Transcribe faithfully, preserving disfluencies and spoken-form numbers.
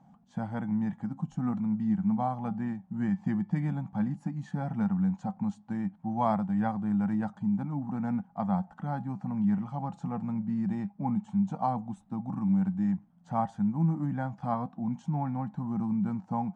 Şäheriň merkezi köçelerinden birini baglady we sebite gelen polisiýa işgärleri bilen çakmışdy. Bu barada ýagdaýlary ýakyndan öwrenen Azatlyk radiosynyň yerli habarçylarynyň biri on üçinji awgustda gurrun berdi. Çarşamba günü öýlen saat on üç nol nol töwereginden soň